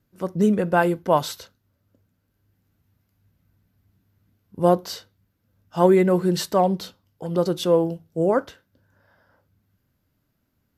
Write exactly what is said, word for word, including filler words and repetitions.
wat niet meer bij je past? Wat hou je nog in stand omdat het zo hoort?